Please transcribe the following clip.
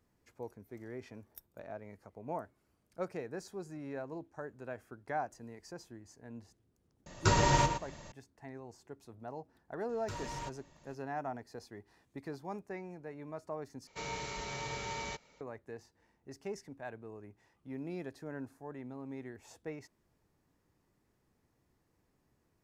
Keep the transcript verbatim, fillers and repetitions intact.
push-pull configuration by adding a couple more. Okay, this was the uh, little part that I forgot in the accessories, and yeah, look like just tiny little strips of metal. I really like this as, a, as an add-on accessory, because one thing that you must always consider like this is case compatibility. You need a two hundred forty millimeter space